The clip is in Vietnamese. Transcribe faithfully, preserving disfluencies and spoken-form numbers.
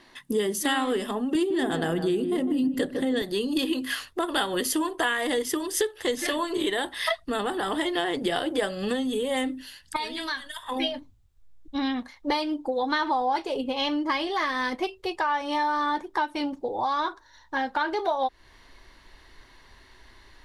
Về sau thì không biết là đạo diễn hay biên kịch hay là diễn viên bắt đầu rồi xuống tay hay xuống sức hay xuống gì đó, mà bắt đầu thấy nó dở dần nó gì em. Ê, Kiểu nhưng như mà nó không. phim ừ, bên của Marvel á chị thì em thấy là thích cái coi ờ, thích coi phim của ờ, có cái bộ